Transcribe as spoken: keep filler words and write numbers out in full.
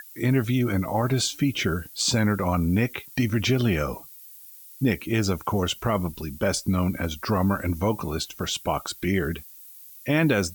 interview and artist feature centered on Nick DiVirgilio. Nick is, of course, probably best known as drummer and vocalist for Spock's Beard, and as